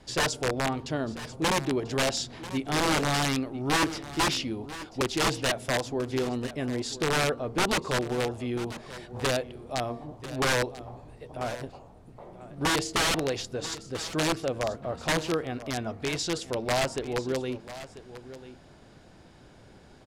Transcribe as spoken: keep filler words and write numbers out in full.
successful long-term, we need to address the underlying root issue, which is that false worldview, and, and restore a biblical worldview that uh, will uh, reestablish the, the strength of our, our culture and, and a basis for laws that will really